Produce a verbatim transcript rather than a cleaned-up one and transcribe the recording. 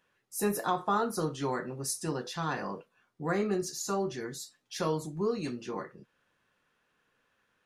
Since Alfonso Jordan was still a child, Raymond's soldiers chose William Jordan.